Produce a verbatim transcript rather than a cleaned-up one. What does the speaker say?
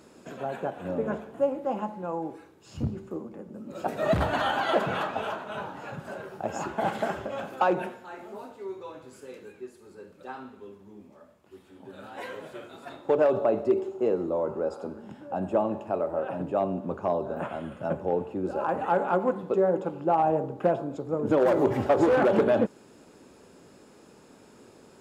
like that, no. Because they, they had no seafood in them. I see. I, I thought you were going to say that this was a damnable rumour, which you denied. Put out by Dick Hill, Lord rest him, and John Kelleher, and John McColgan, and, and Paul Cusack. I, I, I wouldn't but, dare to lie in the presence of those. No, people. I wouldn't. I wouldn't recommend.